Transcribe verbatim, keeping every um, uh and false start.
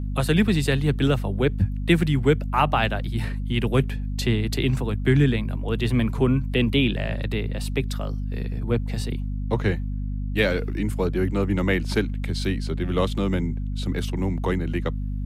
Og så lige præcis alle de her billeder fra web, det er fordi web arbejder i, i et rødt til, til infrarødt bølgelængdeområde. Det er simpelthen kun den del af, det, af spektret, øh, web kan se. Okay. Ja, infrarødt, det er jo ikke noget, vi normalt selv kan se, så det er vel også noget, man som astronom går ind og lægger